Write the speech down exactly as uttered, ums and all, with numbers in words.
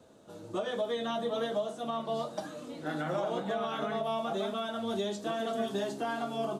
भवे भवेनादि भवे भवसमां भव नमो देवाय नमो ज्येष्ठाय नमो ज्येष्ठाय नमो